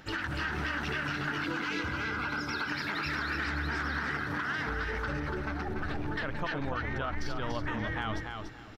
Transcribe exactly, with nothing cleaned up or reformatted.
Got a couple more ducks still up in the house. house.